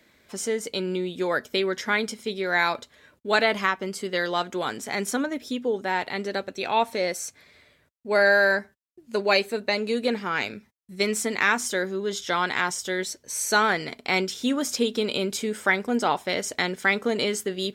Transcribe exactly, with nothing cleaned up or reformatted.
offices in New York. They were trying to figure out what had happened to their loved ones. And some of the people that ended up at the office were the wife of Ben Guggenheim, Vincent Astor, who was John Astor's son. And he was taken into Franklin's office, and Franklin is the V